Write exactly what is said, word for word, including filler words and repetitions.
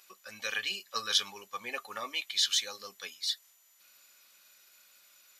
endarrerir el desenvolupament econòmic i social del país.